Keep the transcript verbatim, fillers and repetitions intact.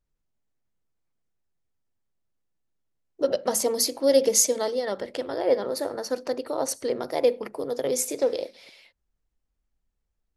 Vabbè, ma siamo sicuri che sia un alieno? Perché magari, non lo so, è una sorta di cosplay, magari è qualcuno travestito che...